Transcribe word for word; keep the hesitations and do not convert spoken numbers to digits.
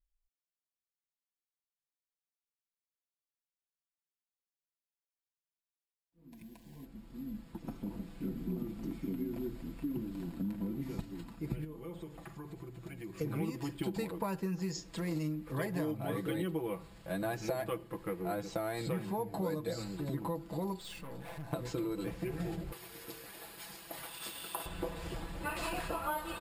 If you agreed to take part in this training, right now, and I, si I signed before collapse, before collapse show. Absolutely.